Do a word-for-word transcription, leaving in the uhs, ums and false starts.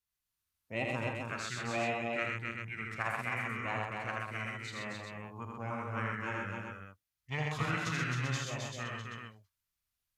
Passing around, getting either caffeine or not caffeine, so we're growing ready to go. Little crazy in this one, too.